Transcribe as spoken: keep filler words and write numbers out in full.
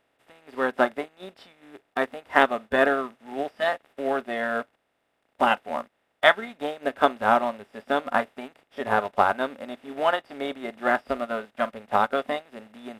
things where it's like they need to, I think, have a better rule set for their platform. Every game that comes out on the system, I think, should have a platinum, and if you wanted to maybe address some of those jumping taco things and de-